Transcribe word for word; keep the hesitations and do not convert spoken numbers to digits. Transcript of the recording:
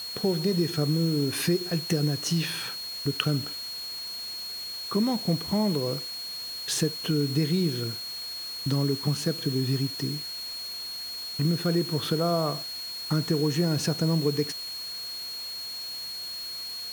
provenait des fameux faits alternatifs de Trump. Comment comprendre cette dérive dans le concept de vérité? Il me fallait pour cela interroger un certain nombre d'experts.